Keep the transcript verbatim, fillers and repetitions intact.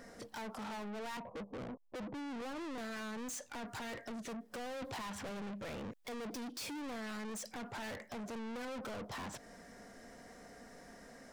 alcohol relaxes you. The B one neurons are part of the go pathway in the brain, and the D two neurons are part of the no-go pathway.